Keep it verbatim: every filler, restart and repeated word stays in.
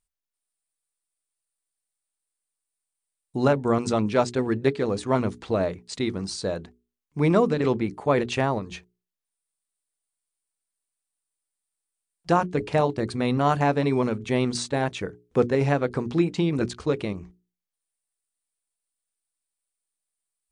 LeBron's on just a ridiculous run of play, Stevens said. We know that it'll be quite a challenge. The Celtics may not have anyone of James' stature, but they have a complete team that's clicking.